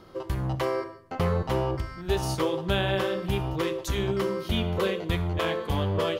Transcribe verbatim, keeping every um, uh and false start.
This old man, he played too. He played knick-knack on my